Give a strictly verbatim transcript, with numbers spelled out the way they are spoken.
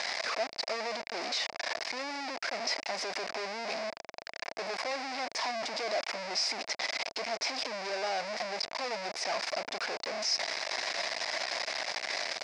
crept over the page, feeling the print as if it were reading. But before he had time to get up from his seat, it had taken the alarm and was pulling itself up the curtains.